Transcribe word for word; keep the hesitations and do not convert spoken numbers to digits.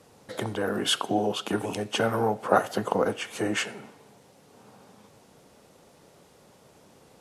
secondary schools, giving a general practical education.